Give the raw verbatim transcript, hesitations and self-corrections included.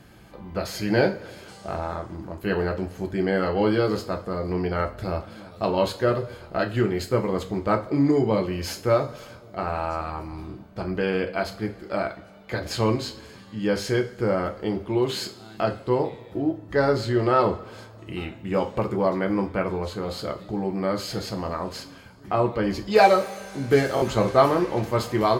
de cine. En fi, ha guanyat un fotimer de Goyes, ha estat nominat a l'Oscar, guionista, per descomptat, novel·lista, també ha escrit cançons i ha estat inclús actor ocasional. I jo particularment no em perdo les seves columnes setmanals al País. I ara ve a un certamen, a un festival